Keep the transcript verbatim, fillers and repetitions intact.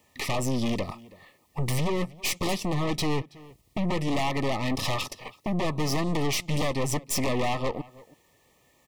quasi jeder. Und wir sprechen heute über die Lage der Eintracht, über besondere Spieler der siebziger Jahre